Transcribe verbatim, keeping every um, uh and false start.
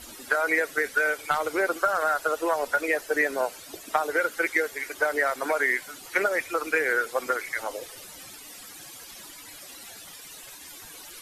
ஜாலியா பேச நாலு பேர் இருந்தா அந்த இடத்துல அவங்க தனியா தெரியணும், நாலு பேரை சிரிக்க வச்சுக்கிட்டு ஜாலியா அந்த மாதிரி சின்ன வயசுல இருந்து வந்த விஷயம் அது.